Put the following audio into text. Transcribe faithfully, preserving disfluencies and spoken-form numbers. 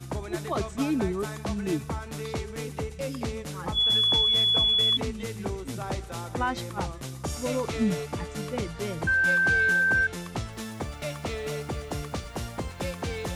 púpọ̀ tí ènìyàn ti lè flashback follow in àti bẹ́ẹ̀ bẹ́ẹ̀ lọ.